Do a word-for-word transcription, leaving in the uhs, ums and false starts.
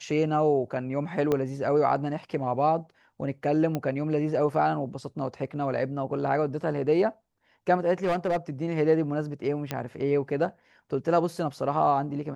اتمشينا وكان يوم حلو ولذيذ قوي، وقعدنا نحكي مع بعض ونتكلم، وكان يوم لذيذ قوي فعلا، واتبسطنا وضحكنا ولعبنا وكل حاجه، واديتها الهديه. كانت قالت لي هو انت بقى بتديني الهديه دي بمناسبه ايه ومش عارف ايه وكده. قلت لها بصي انا بصراحه عندي ليكي